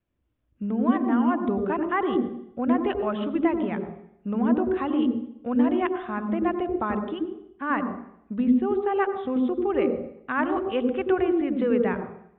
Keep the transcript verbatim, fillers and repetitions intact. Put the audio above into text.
ᱱᱚᱣᱟ ᱱᱟᱣᱟ ᱫᱚᱠᱟᱱ ᱟᱹᱨᱤ ᱚᱱᱟᱛᱮ ᱚᱥᱩᱵᱤᱫᱷᱟ ᱜᱮᱭᱟ᱾ ᱱᱚᱣᱟ ᱫᱚ ᱠᱷᱟᱹᱞᱤ ᱚᱱᱟ ᱨᱮᱭᱟᱜ ᱦᱟᱱᱛᱮ ᱱᱟᱛᱮ ᱯᱟᱨᱠᱤᱝ ᱟᱨ ᱵᱤᱥᱟᱹᱣ ᱥᱟᱞᱟᱜ ᱥᱩᱨᱥᱩᱯᱩᱨ ᱨᱮ ᱟᱨᱦᱚᱸ ᱮᱴᱠᱮᱴᱚᱬᱮᱭ ᱥᱤᱨᱡᱟᱹᱣ ᱮᱫᱟ᱾